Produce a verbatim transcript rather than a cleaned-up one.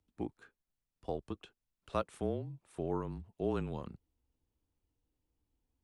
book, pulpit, platform, forum, all in one.